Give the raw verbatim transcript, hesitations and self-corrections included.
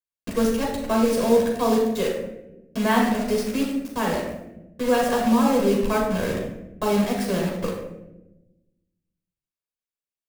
It was kept by his old college Jim, a man of discreet silence, who was admirably partnered by an excellent cook.